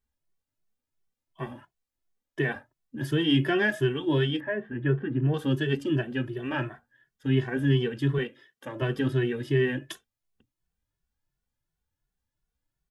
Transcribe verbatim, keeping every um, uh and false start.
哦，对啊，那所以刚开始如果一开始就自己摸索，这个进展就比较慢嘛，所以还是有机会找到，就是有些